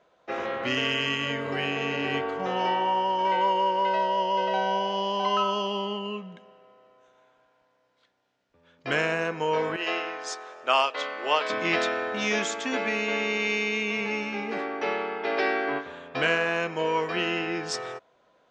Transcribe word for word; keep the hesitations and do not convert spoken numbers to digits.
be recalled. Memories, not what it used to be. Memories